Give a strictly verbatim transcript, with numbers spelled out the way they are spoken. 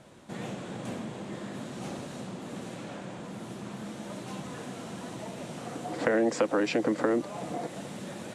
Fairing separation confirmed.